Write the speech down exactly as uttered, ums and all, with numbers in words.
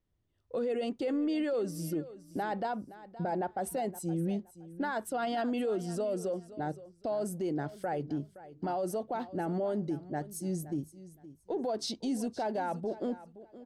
Ohere nke mmiri ozuzo na-adaba na pasentị iri, na-atụ anya mmiri ozuzo ọzọ na Tọzdee na Fraịde, ma ọzọkwa na Mọnde na Tuzdee. Ụbọchị izuụka ga-abụ